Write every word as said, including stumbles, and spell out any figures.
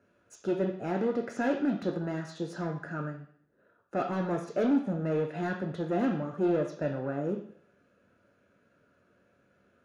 It's given added excitement to the Master's homecoming, for almost anything may have happened to them while he has been away.